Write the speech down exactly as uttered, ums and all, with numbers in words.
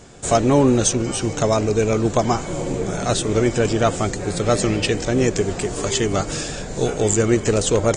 Fa non sul, sul cavallo della lupa, ma assolutamente la giraffa anche in questo caso non c'entra niente, perché faceva ovviamente la sua parte.